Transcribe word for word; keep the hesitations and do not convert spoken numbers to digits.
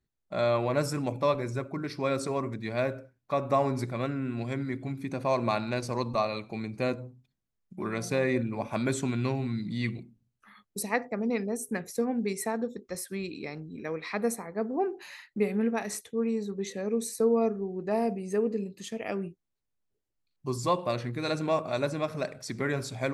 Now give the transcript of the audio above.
آه، وانزل محتوى جذاب كل شويه، صور وفيديوهات. كات داونز كمان مهم، يكون في تفاعل مع الناس، ارد على الكومنتات والرسائل واحمسهم انهم يجوا. وساعات كمان الناس نفسهم بيساعدوا في التسويق، يعني لو الحدث عجبهم بيعملوا بقى ستوريز وبيشيروا الصور، وده بيزود الانتشار قوي. بالظبط، علشان كده لازم أ- لازم اخلق اكسبيرينس حلو